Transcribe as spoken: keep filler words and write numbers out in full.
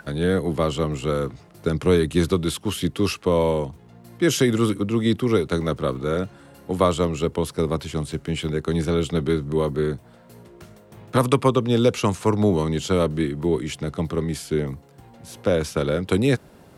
A nie uważam, że ten projekt jest do dyskusji tuż po pierwszej i dru- drugiej turze tak naprawdę. Uważam, że Polska dwa tysiące pięćdziesiąt jako niezależne by, byłaby prawdopodobnie lepszą formułą. Nie trzeba by było iść na kompromisy z P S L em. To nie